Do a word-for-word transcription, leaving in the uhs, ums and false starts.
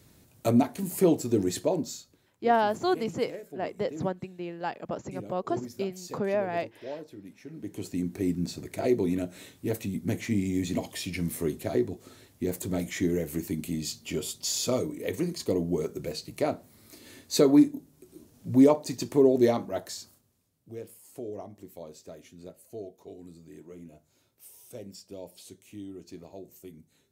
And that can filter the response. Yeah, so they said like that's one thing they like about Singapore, because you know, in Korea, right? Quieter, and it shouldn't, because the impedance of the cable. You know, you have to make sure you're using oxygen-free cable. You have to make sure everything is just so everything's got to work the best it can. So we we opted to put all the amp racks. We had four amplifier stations at four corners of the arena, fenced off, security, the whole thing,